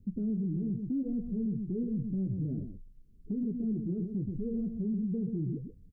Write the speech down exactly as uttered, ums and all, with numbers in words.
two thousand one Sherlock Holmes Stories Podcast. Here you'll find a collection of Sherlock Holmes adventures